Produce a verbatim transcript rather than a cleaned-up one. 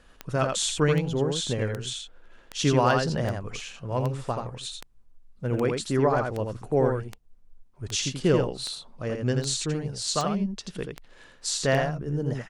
without springs or snares, she lies in ambush among the flowers, and awaits the arrival of the quarry, which she kills by administering a scientific stab in the neck.